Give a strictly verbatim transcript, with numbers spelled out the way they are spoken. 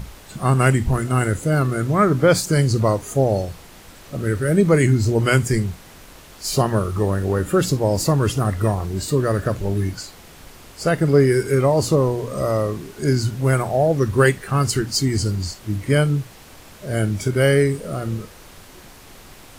on ninety point nine F M. And one of the best things about fall, I mean, if anybody who's lamenting summer going away, first of all, summer's not gone. We still got a couple of weeks. Secondly, it also uh, is when all the great concert seasons begin. And today I'm